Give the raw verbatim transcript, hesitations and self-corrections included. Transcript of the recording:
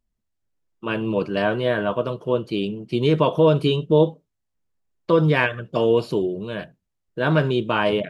มันหมดแล้วเนี่ยเราก็ต้องโค่นทิ้งทีนี้พอโค่นทิ้งปุ๊บต้นยางมันโตสูงอ่ะแล้วมันมีใบอ่ะ